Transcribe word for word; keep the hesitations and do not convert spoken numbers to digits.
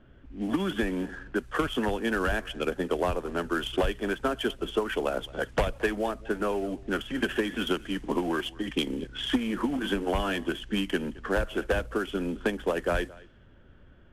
losing the personal interaction that I think a lot of the members like, and it's not just the social aspect, but they want to know, you know, see the faces of people who are speaking, see who is in line to speak, and perhaps if that person thinks like I